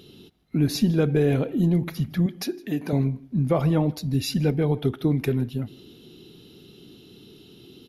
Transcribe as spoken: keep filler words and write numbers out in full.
Le syllabaire inuktitut est une variante des syllabaires autochtones canadiens.